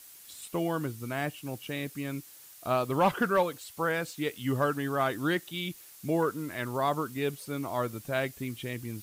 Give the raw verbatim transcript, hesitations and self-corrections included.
Storm is the national champion. Uh, the Rock and Roll Express, yeah, you heard me right. Ricky Morton and Robert Gibson are the tag team champions